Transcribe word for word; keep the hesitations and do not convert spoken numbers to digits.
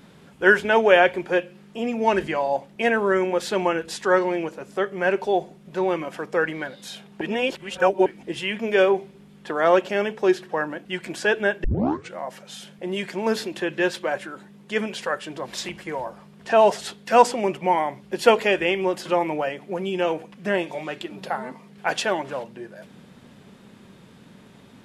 There's no way I can put any one of y'all in a room with someone that's struggling with a th- medical dilemma for thirty minutes. Is you can go to Riley County Police Department, you can sit in that office, and you can listen to a dispatcher give instructions on C P R. Tell tell someone's mom, it's okay, the ambulance is on the way, when you know they ain't going to make it in time. I challenge y'all to do that.